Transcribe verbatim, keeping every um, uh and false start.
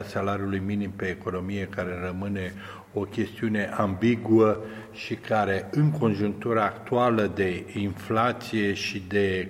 salariului minim pe economie, care rămâne o chestiune ambiguă și care, în conjunctura actuală de inflație și de